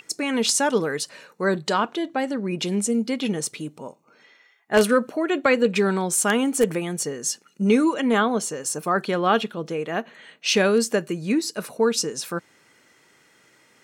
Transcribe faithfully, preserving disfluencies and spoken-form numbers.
Spanish settlers were adopted by the region's indigenous people. As reported by the journal Science Advances, new analysis of archaeological data shows that the use of horses for